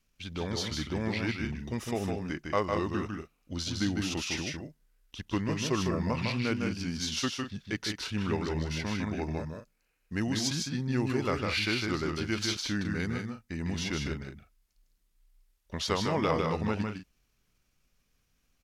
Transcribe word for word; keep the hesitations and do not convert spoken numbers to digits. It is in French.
qui dénonce les dangers d'une conformité aveugle aux idéaux sociaux, qui peut non seulement marginaliser ceux qui expriment leurs émotions librement, mais aussi ignorer la richesse de la diversité humaine et émotionnelle. Concernant la normalité,